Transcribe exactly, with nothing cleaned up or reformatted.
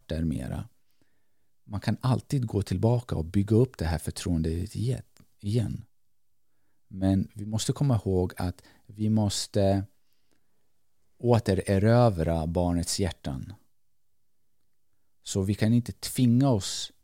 experter mera. Man kan alltid gå tillbaka och bygga upp det här förtroendet igen. Men vi måste komma ihåg att vi måste återerövra barnets hjärtan. Så vi kan inte tvinga oss